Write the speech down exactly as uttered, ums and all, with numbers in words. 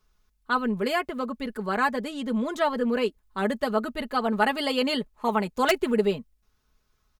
அவன் விளையாட்டு வகுப்பிற்கு வராதது இது மூன்றாவது முறை. அடுத்த வகுப்பிற்கு அவன் வரவில்லையெனில் அவனைத் தொலைத்து விடுவேன்.